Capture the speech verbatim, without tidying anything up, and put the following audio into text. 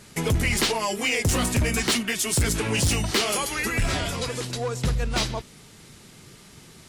The peace bond, we ain't trusting in the judicial system, we shoot guns. One of the boys recognize my